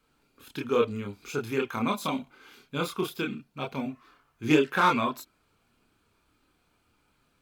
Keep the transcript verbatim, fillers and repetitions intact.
w tygodniu przed Wielkanocą. W związku z tym na tą Wielkanoc